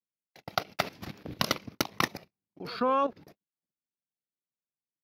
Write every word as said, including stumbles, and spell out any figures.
Ушел.